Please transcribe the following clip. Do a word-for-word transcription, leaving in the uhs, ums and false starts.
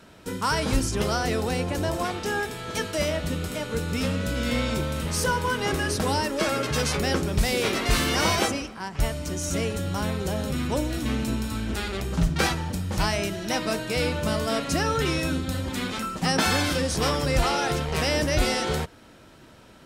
I used to lie awake and then wonder if there could ever be someone in this wide world just meant for me. Now I see I had to save my love for you. I never gave my love to you, and through this lonely heart bending it,